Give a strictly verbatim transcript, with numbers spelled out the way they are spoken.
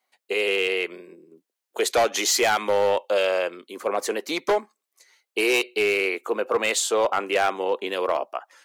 E quest'oggi siamo eh, informazione tipo e, e come promesso andiamo in Europa.